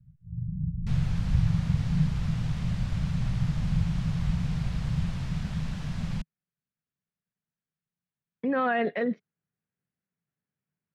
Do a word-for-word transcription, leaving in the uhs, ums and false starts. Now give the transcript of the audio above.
No, el, el,